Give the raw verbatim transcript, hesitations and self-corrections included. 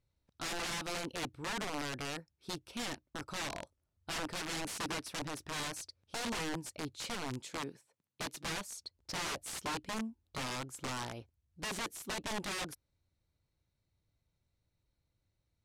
Unraveling a brutal murder he can't recall. Uncovering secrets from his past, he learns a chilling truth. It's best to let sleeping dogs lie. Visit sleeping dogs